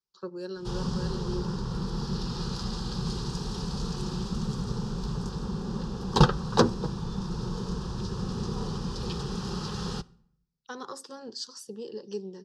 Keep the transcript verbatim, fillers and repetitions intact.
نخرج ويالّا نروح ويالّا نيجي. أنا أصلًا شخص بيقلق جدًا.